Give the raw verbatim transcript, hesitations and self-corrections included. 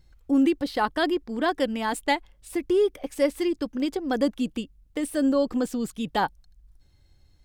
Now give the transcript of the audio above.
उं'दी पशाका गी पूरा करने आस्तै सटीक एक्सैस्सरी तुप्पने च मदद कीती ते संदोख मसूस कीता।